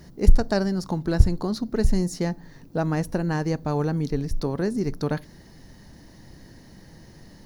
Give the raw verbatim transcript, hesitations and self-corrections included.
Esta tarde nos complacen con su presencia la maestra Nadia Paola Mireles Torres, directora